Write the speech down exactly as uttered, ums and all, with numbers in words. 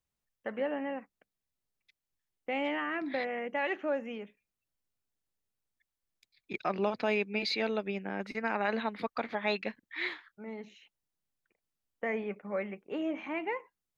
طب يلا نلعب تاني نلعب آه، تعالك فوازير. يا الله، طيب ماشي، يلا بينا، ادينا على الاقل هنفكر في حاجة. ماشي. طيب هقولك ايه الحاجة